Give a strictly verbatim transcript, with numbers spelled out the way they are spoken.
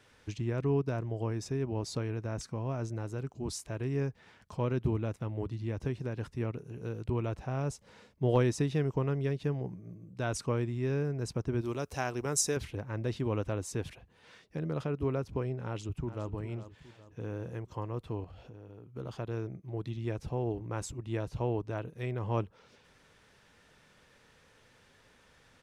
دیگر رو در مقایسه با سایر دستگاه‌ها از نظر گستره کار دولت و مدیریتایی که در اختیار دولت هست مقایسه‌ای که می‌کنن میگن که دستگاه دیگه نسبت به دولت تقریبا صفره، اندکی بالاتر از صفره. یعنی بالاخره دولت با این عرض و طول و با این امکانات و بالاخره مدیریت‌ها و مسئولیت‌ها و در عین حال